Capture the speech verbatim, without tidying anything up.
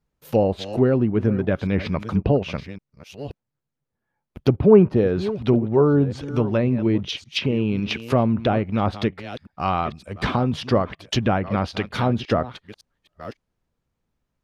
fall squarely within the definition of compulsion. The point is, the words, the language change from diagnostic uh, construct to diagnostic construct.